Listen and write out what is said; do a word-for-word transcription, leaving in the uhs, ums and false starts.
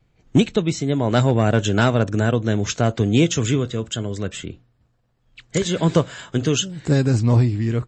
Nikto by si nemal nahovárať, že návrat k národnému štátu niečo v živote občanov zlepší. Hej, že on to, on to už... To je jeden z mnohých výrokov.